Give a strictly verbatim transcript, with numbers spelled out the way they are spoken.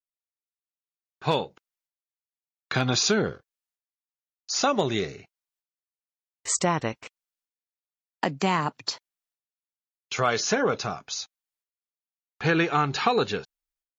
Pulp. Connoisseur. Sommelier. Static. Adapt. Triceratops. Paleontologist.